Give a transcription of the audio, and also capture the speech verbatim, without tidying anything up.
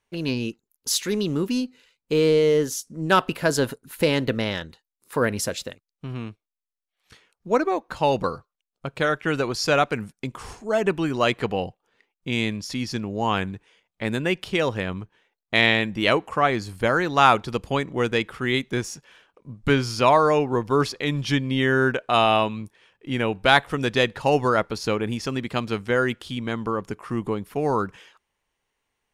a streaming movie is not because of fan demand for any such thing. Mm-hmm. What about Culber, a character that was set up and incredibly likable in season one, and then they kill him, and the outcry is very loud to the point where they create this bizarro reverse engineered um you know back from the dead Culber episode, and he suddenly becomes a very key member of the crew going forward.